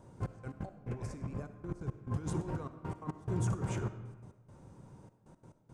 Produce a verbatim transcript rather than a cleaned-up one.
and all will see the evidence of the invisible God promised in Scripture.